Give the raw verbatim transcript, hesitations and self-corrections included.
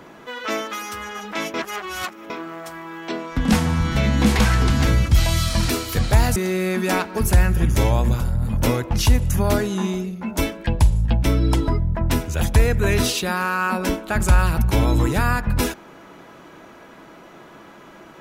Тебе зів я у центрі Львова, очі твої завжди блищали так загадково, як